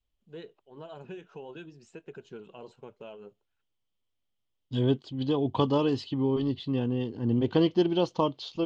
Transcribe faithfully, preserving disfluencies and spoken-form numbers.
Ve onlar arabayı kovalıyor. Biz bisikletle kaçıyoruz ara sokaklardan. Evet, bir de o kadar eski bir oyun için yani hani mekanikleri biraz tartışılabilir